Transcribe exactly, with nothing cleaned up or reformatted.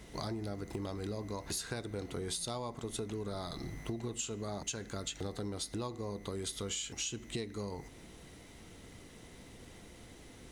ani nawet nie mamy logo. Z herbem to jest cała procedura, długo trzeba czekać, natomiast logo to jest coś szybkiego.